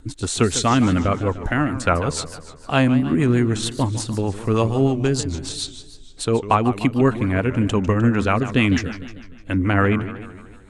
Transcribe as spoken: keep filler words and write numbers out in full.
to Sir Simon about your parents, Alice. I am really responsible for the whole business. So I will keep working at it until Bernard is out of danger and married